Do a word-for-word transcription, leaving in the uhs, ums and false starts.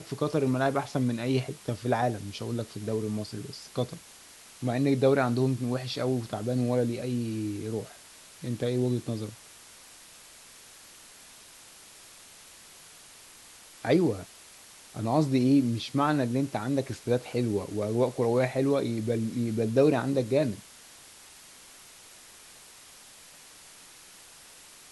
في قطر الملاعب احسن من اي حته في العالم، مش هقول لك في الدوري المصري بس قطر، مع ان الدوري عندهم وحش قوي وتعبان ولا ليه اي روح. انت ايه وجهة نظرك؟ ايوه، انا قصدي ايه، مش معنى ان انت عندك استادات حلوه واجواء كرويه حلوه يبقى يبقى الدوري عندك جامد.